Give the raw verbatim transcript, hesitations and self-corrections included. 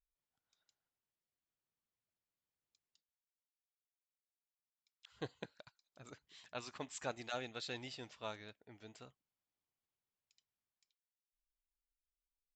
Also, also kommt Skandinavien wahrscheinlich nicht in Frage im Winter.